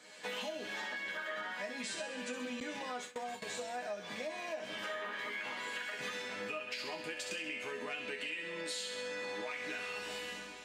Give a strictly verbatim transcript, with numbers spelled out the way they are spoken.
hope. And he said unto me, you must prophesy again. The Trumpet Daily program begins right now.